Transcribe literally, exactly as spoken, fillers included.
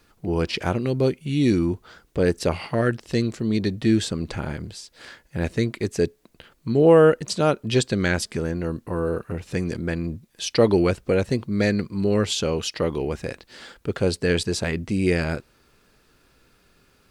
which I don't know about you, but it's a hard thing for me to do sometimes. And I think it's a more, it's not just a masculine or, or, or thing that men struggle with, but I think men more so struggle with it because there's this idea